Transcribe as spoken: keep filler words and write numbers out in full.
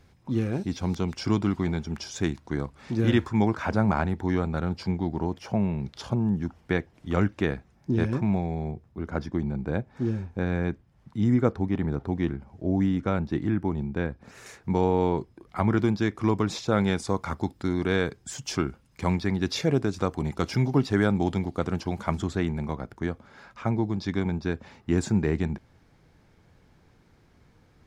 예. 이 점점 줄어들고 있는 좀 추세에 있고요. 예. 일 위 품목을 가장 많이 보유한 나라는 중국으로 총 천육백십 개의 예. 품목을 가지고 있는데 예. 에, 이 위가 독일입니다. 독일. 오 위가 이제 일본인데 뭐 아무래도 이제 글로벌 시장에서 각국들의 수출 경쟁이 이제 치열해지다 보니까 중국을 제외한 모든 국가들은 조금 감소세에 있는 것 같고요. 한국은 지금 이제 육십사 개인데